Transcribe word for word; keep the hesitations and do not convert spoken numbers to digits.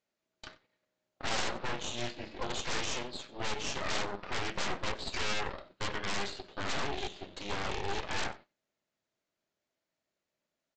I'm going to use these illustrations, which are created by Webster Veterinary Supply. It's a D I A app.